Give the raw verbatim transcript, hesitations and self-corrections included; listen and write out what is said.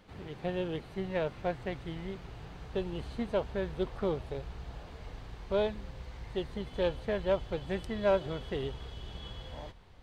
एखाद्या व्यक्तीने आत्महत्या केली तर निश्चित आपल्याला दुःख होतं, पण त्याची चर्चा ज्या पद्धतीने आज होते